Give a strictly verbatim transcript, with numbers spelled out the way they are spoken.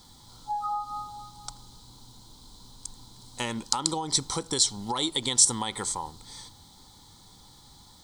And I'm going to put this right against the microphone.